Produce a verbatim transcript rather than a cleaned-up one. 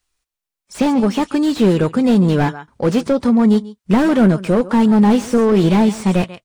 せんごひゃくにじゅうろくねんには、叔父と共に、ラウロの教会の内装を依頼され、